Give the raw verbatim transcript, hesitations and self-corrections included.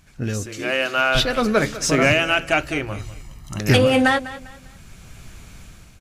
Лелки. Сега е една... Ще разбере. Сега е една кака има. Е една...